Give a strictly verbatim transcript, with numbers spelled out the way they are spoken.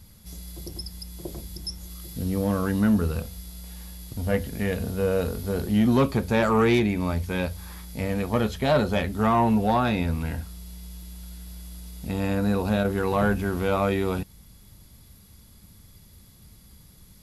And you want to remember that. In fact, yeah, the, the, you look at that rating like that, and what it's got is that ground Y in there. And it'll have your larger value.